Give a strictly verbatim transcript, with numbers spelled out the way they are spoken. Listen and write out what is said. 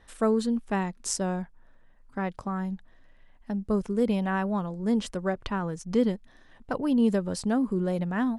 Frozen fact, sir, cried Klein. And both Liddy and I want to lynch the reptile as did it, but we neither of us know who laid him out.